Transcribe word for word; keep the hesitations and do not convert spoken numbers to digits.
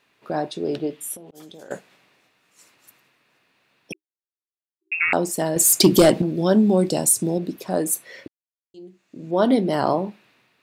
graduated cylinder. It allows us to get one more decimal because one milliliters